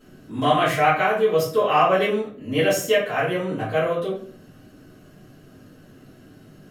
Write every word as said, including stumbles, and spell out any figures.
मम शाकादिवस्तु आवलिं निरस्य कार्यं न करोतु।